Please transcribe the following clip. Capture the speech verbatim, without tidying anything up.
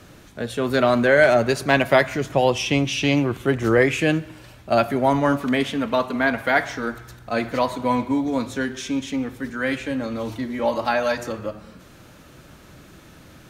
It shows it on there. Uh, this manufacturer is called Xing Xing Refrigeration. Uh, if you want more information about the manufacturer, uh, you could also go on Google and search Xing Xing Refrigeration, and they'll give you all the highlights of the